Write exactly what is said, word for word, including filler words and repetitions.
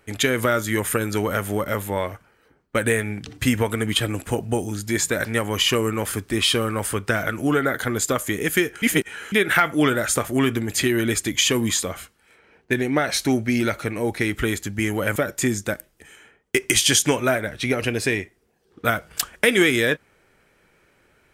enjoy vibes with your friends or whatever, whatever. But then people are going to be trying to put bottles, this, that, and the other, showing off with this, showing off with that, and all of that kind of stuff. Yeah, if it, if it you didn't have all of that stuff, all of the materialistic, showy stuff, then it might still be like an okay place to be and whatever. The fact is that it, it's just not like that. Do you get what I'm trying to say? Like, anyway, yeah.